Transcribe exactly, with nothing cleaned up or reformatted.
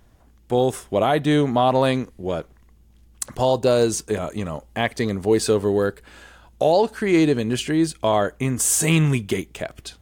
both what I do, modeling, what Paul does, uh, you know, acting and voiceover work. All creative industries are insanely gatekept.